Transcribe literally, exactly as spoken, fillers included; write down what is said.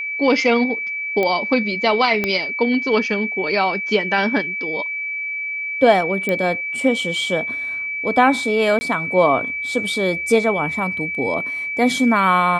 过生活会比在外面工作生活要简单很多。对，我觉得确实是。我当时也有想过，是不是接着往上读博，但是呢。